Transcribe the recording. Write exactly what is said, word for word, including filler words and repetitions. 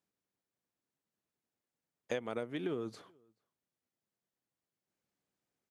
É maravilhoso.